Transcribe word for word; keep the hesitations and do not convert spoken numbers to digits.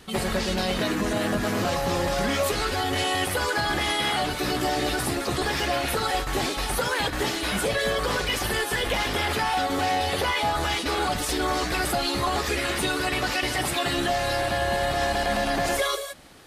気づかせない何もないままのライフを送る。そうだねそうだね、あなたが誰もすることだから、そうやってそうやって自分をごまかし続けて Fly away Fly away、 もう私の方からサインを送る。強がりばかりじゃ疲れるんだ。